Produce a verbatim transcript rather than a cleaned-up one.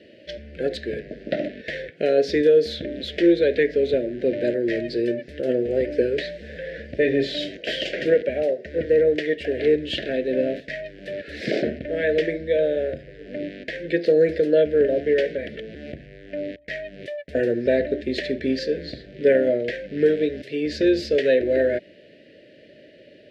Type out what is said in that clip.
That's good. Uh, see those screws? I take those out and put better ones in. I don't like those. They just strip out and they don't get your hinge tight enough. Alright, let me uh, get the Lincoln lever and I'll be right back. Alright, I'm back with these two pieces. They're uh, moving pieces, so they wear out.